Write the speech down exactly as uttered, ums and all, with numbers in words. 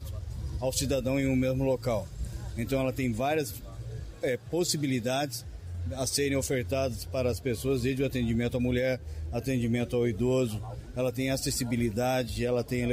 ao cidadão em um mesmo local. Então ela tem várias é, possibilidades a serem ofertadas para as pessoas, desde o atendimento à mulher, atendimento ao idoso, ela tem acessibilidade, ela tem